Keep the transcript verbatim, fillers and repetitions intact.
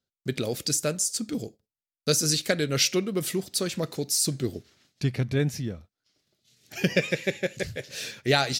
mit Laufdistanz zum Büro. Das heißt, also ich kann in einer Stunde mit dem Flugzeug mal kurz zum Büro. Dekadenz hier. Ja, ich,